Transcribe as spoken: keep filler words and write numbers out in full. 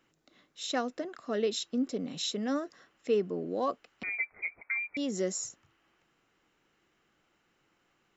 Shelton College International Faber Walk and Jesus